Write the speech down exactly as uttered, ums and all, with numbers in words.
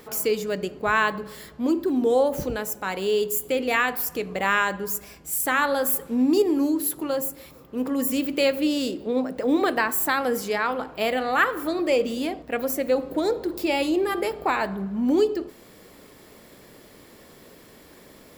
que seja o adequado, muito mofo nas paredes, telhados quebrados, salas minúsculas. Inclusive teve um, uma das salas de aula era lavanderia, para você ver o quanto que é inadequado, muito